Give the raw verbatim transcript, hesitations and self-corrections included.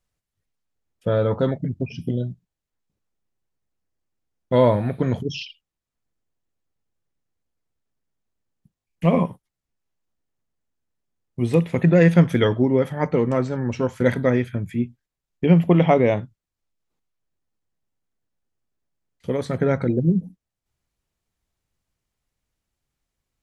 فلو كان ممكن نخش في ال- اه ممكن نخش. اه بالظبط، فكده هيفهم في العجول ويفهم، حتى لو قلنا عايزين نعمل مشروع الفراخ ده هيفهم فيه، يفهم في كل حاجه يعني. خلاص انا كده هكلمه.